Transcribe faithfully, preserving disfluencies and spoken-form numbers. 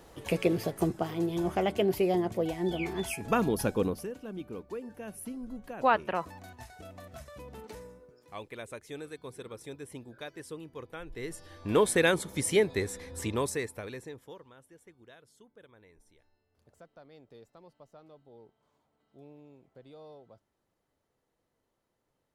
Que, que nos acompañen, ojalá que nos sigan apoyando más. Vamos a conocer la microcuenca Singucate. Cuatro. Aunque las acciones de conservación de Singucate son importantes, no serán suficientes si no se establecen formas de asegurar su permanencia. Exactamente, estamos pasando por un periodo bastante